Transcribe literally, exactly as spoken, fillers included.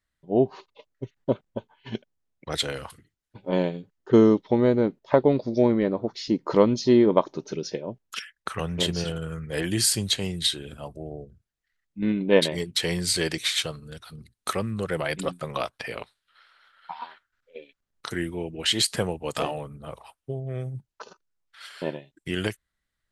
오, 맞아요. 네. 그 보면은 팔공구공이면 혹시 그런지 음악도 들으세요? 그런지. 그런지는 앨리스 인 체인지하고 음, 네네. 제인, 제인스 에딕션 약간 그런 노래 많이 음, 들었던 것 같아요. 아, 네. 그리고 뭐 시스템 오브 네. 다운 하고 네네.